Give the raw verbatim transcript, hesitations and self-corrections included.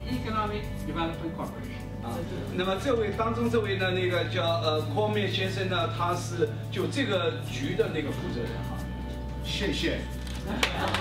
Economic Development Corporation 啊，那么这位当中这位呢，那个叫呃 Kwame 先生呢，他是就这个局的那个负责人哈，谢谢。